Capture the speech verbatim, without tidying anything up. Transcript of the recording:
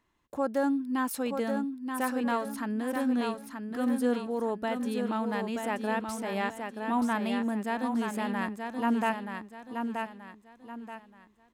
खदों नासयदों जाहोनाव साननो रोङै गोमजोर बर' बादि मावनानै जाग्रा फिसाया मावनानै मोनजारोङै जाना लान्दां लान्दां लान्दां